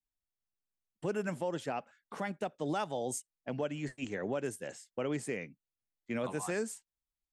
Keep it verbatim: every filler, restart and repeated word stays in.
put it in Photoshop, cranked up the levels, and what do you see here? What is this? What are we seeing? Do you know what oh, this I, is?